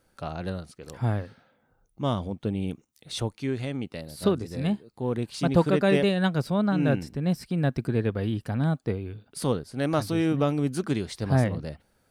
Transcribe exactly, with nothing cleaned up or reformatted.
かあれなんですけど、はい、まあ本当に初級編みたいな感じで、そうですね、こう歴史に触れて、まあ、とっかかりでなんかそうなんだっつってね、うん、好きになってくれればいいかなという、そうですね、まあそういう番組作りをしてますので、はい、